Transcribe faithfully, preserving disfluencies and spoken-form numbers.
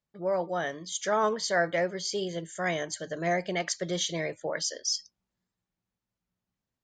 World One, Strong served overseas in France with American Expeditionary Forces.